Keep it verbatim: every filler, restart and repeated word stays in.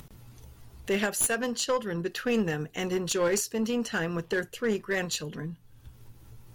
They have seven children between them and enjoy spending time with their three grandchildren.